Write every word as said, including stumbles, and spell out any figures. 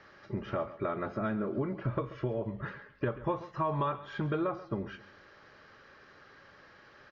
Wissenschaftlern als eine Unterform der posttraumatischen Belastungsstörung